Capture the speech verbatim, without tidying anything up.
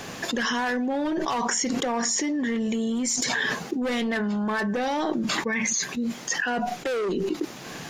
The hormone oxytocin released when a mother breastfeeds her baby.